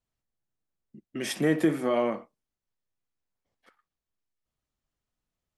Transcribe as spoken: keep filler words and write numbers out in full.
مش نيتف اه.